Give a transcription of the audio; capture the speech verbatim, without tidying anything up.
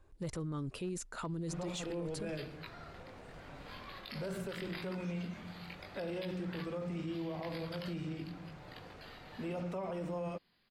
Little monkeys, common as dishwater. بث في الكون آيات قدرته وعظمته ليتعظ